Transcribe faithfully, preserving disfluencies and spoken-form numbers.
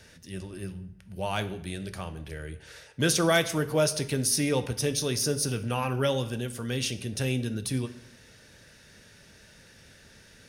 It'll, it'll, why will be in the commentary. Mister Wright's request to conceal potentially sensitive, non-relevant information contained in the two...